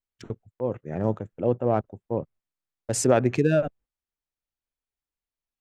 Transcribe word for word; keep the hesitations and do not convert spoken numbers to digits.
الكفار، يعني هو كان في الأول تبع الكفار، بس بعد كده